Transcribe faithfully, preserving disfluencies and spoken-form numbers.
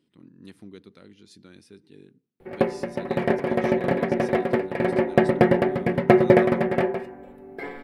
To nefunguje to tak, že si donesete dvetisíc